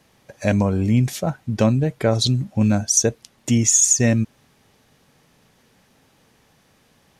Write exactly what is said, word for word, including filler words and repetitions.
hemolinfa donde causan una septicemia.